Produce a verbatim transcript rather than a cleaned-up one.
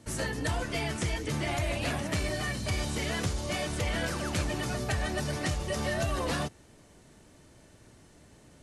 So no dancing today. I feel like dancing, dancing, even if I find nothing left to do.